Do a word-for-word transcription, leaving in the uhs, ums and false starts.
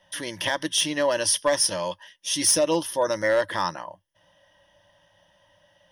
Between cappuccino and espresso, she settled for an Americano.